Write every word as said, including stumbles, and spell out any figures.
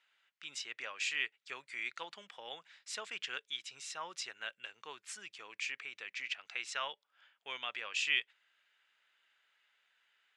并且表示，由于高通膨，消费者已经削减了能够自由支配的日常开销。沃尔玛表示，